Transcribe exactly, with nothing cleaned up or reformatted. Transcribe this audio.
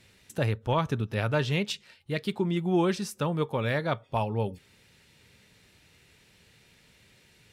repórter do Terra da Gente, e aqui comigo hoje estão meu colega Paulo Augusto.